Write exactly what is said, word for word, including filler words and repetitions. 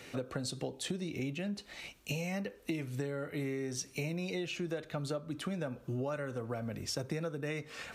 the principal to the agent, and if there is any issue that comes up between them, what are the remedies? At the end of the day,